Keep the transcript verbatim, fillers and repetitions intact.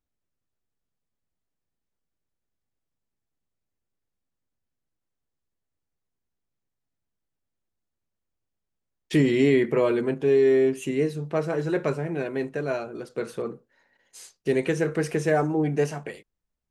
Sí, probablemente sí, eso pasa, eso le pasa generalmente a la- las personas. Tiene que ser pues que sea muy desapego.